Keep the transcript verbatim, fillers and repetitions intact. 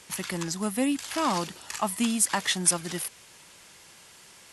Africans were very proud of these actions of the defense.